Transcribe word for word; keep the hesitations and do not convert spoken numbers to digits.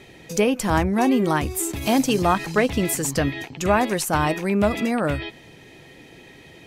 daytime running lights, anti-lock braking system, driver's side remote mirror,